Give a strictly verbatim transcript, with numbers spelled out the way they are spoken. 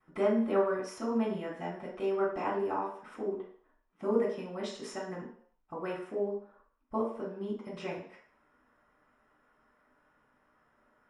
Then there were so many of them that they were badly off for food, though the king wished to send them away full both of meat and drink.